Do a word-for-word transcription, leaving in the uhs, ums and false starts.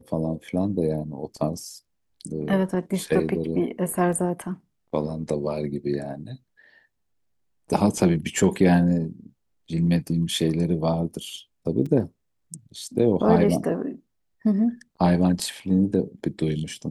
falan filan da yani o tarz e, Evet, evet, distopik şeyleri bir eser zaten. falan da var gibi yani. Daha tabii birçok yani bilmediğim şeyleri vardır. Tabii de işte o Böyle hayvan işte. Hı hı. hayvan çiftliğini de bir duymuştum